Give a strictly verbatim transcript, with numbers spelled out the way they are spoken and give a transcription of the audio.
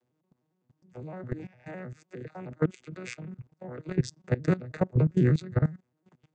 Will I have the unabridged edition, or at least they did a couple of years ago.